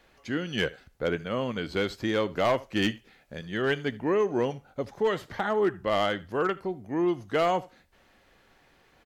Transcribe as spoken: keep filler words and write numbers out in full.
Junior, better known as S T L Golf Geek, and you're in the grill room, of course powered by Vertical Groove Golf.